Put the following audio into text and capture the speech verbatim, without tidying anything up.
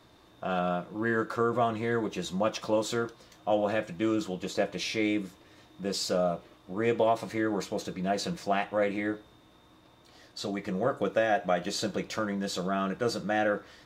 uh, rear curve on here, which is much closer. All we'll have to do is we'll just have to shave this uh, rib off of here. We're supposed to be nice and flat right here. So we can work with that by just simply turning this around. It doesn't matter